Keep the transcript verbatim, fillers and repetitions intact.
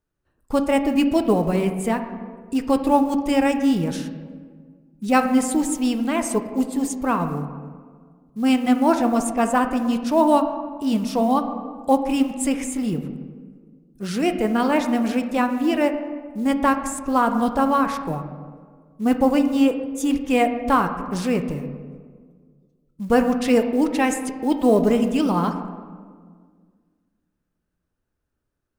котре тобі подобається і котрому ти радієш. Я внесу свій внесок у цю справу. Ми не можемо сказати нічого іншого, окрім цих слів. Жити належним життям віри не так складно та важко. Ми повинні тільки так жити. Беручи участь у добрих ділах,